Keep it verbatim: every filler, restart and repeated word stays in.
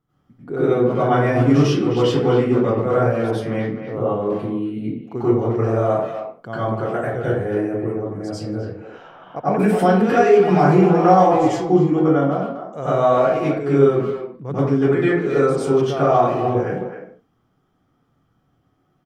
क हमारे यहाँ हिरोशी वर्षिप वाली जो परंपरा है उसमें कि कोई बहुत बड़ा काम कर रहा एक्टर है या कोई बहुत बड़ा सिंगर है, अपने फन का एक माहिर होना और उसको हीरो बनाना एक बहुत लिमिटेड सोच का वो है।